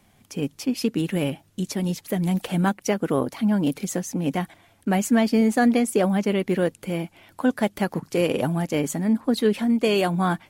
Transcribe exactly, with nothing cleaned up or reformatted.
제칠십일 회 이천이십삼 년 개막작으로 상영이 됐었습니다. 말씀하신 선댄스 영화제를 비롯해 콜카타 국제영화제에서는 호주 현대영화